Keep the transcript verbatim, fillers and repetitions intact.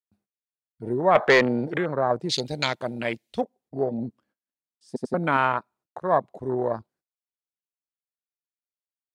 หรือว่าเป็นเรื่องราวที่สนทนากันในทุกวงสนทนาครอบครัว